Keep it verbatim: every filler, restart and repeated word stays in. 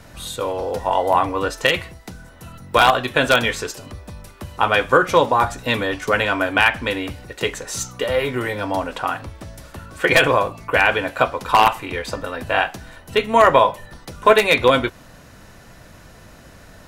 So how long will this take? Well, it depends on your system. On my VirtualBox image running on my Mac Mini, it takes a staggering amount of time. Forget about grabbing a cup of coffee or something like that. Think more about putting it going